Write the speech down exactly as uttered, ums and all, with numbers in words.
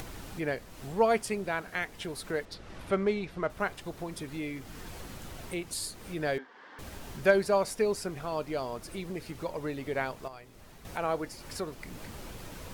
you know, writing that actual script, for me, from a practical point of view, it's, you know, those are still some hard yards, even if you've got a really good outline. And I would sort of